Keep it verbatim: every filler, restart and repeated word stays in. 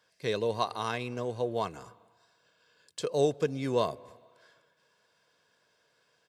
Ke aloha ai no hawana. To open you up.